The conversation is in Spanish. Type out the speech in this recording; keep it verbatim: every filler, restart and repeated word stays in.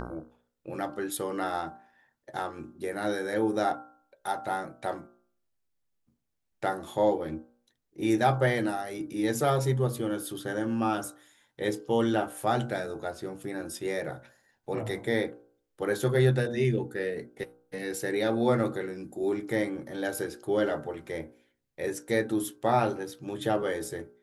una persona am, llena de deuda a tan, tan, tan joven. Y da pena, y, y esas situaciones suceden más es por la falta de educación financiera. Porque Claro. qué, por eso que yo te digo que, que, que sería bueno que lo inculquen en las escuelas, porque es que tus padres muchas veces